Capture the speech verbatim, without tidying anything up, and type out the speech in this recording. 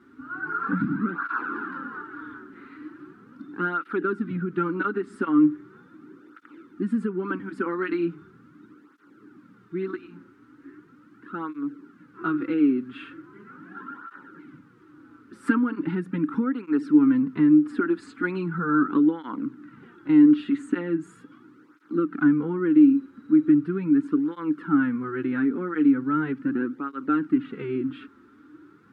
Uh, for those of you who don't know this song, this is a woman who's already really come of age. Someone has been courting this woman and sort of stringing her along. And she says, look, I'm already, we've been doing this a long time already. I already arrived at a balabatish age.